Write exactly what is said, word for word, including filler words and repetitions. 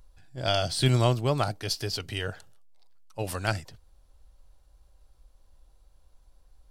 Uh, student loans will not just disappear overnight.